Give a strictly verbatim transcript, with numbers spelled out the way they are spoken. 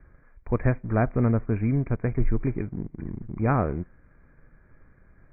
Protest bleibt, sondern das Regime tatsächlich wirklich ja